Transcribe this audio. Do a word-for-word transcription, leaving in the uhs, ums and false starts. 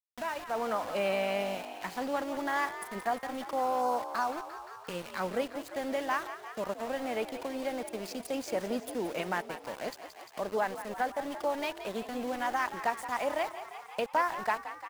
Bai, ba, bueno, e, azaldu behar duguna da, zentral termiko hau, e, aurre ikusten dela, zorrotorren eraikiko diren etxe bizitzei zerbitzu emateko, ez? Orduan, zentral termiko honek egiten duena da gaza erre eta